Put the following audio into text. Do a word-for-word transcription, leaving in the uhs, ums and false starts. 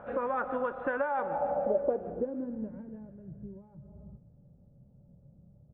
الصلاة والسلام مقدما على من سواه.